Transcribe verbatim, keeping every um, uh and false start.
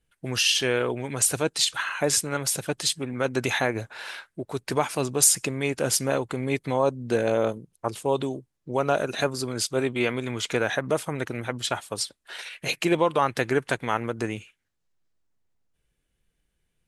ومش وما استفدتش، حاسس ان انا ما استفدتش بالمادة دي حاجة، وكنت بحفظ بس كمية اسماء وكمية مواد آه، على الفاضي و... وانا الحفظ بالنسبة لي بيعمل لي مشكلة، احب افهم لكن ما احبش احفظ. احكي لي برضو عن تجربتك مع المادة دي.